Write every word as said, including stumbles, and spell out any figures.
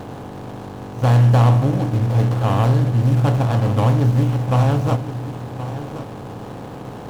Sein Darboux Integral lieferte eine neue Sichtweise